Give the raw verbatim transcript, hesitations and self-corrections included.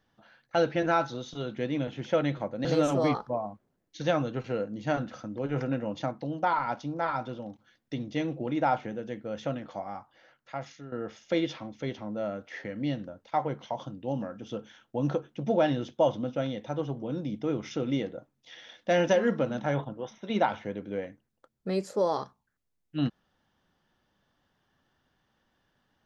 它的偏差值是决定了去校内考的。那现在我跟你说啊，是这样的，就是你像很多就是那种像东大、京大这种顶尖国立大学的这个校内考啊，它是非常非常的全面的，它会考很多门，就是文科，就不管你是报什么专业，它都是文理都有涉猎的。但是在日本呢，它有很多私立大学，对不对？没错。嗯。